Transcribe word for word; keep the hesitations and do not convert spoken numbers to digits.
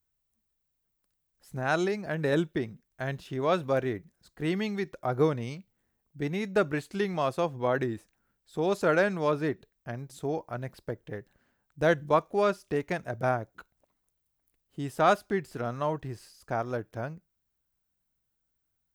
snarling and yelping, and she was buried, screaming with agony, beneath the bristling mass of bodies. So sudden was it, and so unexpected, that Buck was taken aback. He saw Spitz run out his scarlet tongue